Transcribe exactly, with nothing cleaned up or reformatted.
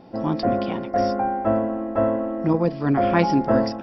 quantum mechanics, nor with Werner Heisenberg's